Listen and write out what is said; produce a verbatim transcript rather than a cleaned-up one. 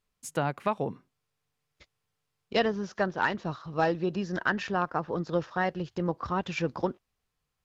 Donnerstag. Warum? Ja, das ist ganz einfach, weil wir diesen Anschlag auf unsere freiheitlich-demokratische Grund